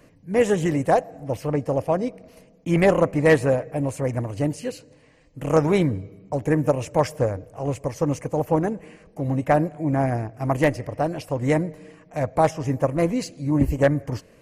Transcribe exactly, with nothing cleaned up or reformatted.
Més agilitat del servei telefònic i més rapidesa en el servei d'emergències. Reduïm el temps de resposta a les persones que telefonen comunicant una emergència. Per tant, estalviem passos intermedis i unifiquem processos.